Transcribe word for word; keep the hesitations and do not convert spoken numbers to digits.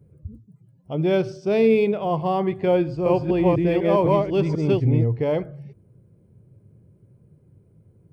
I'm just saying, uh-huh, because hopefully you think, oh, he's listening to me, okay?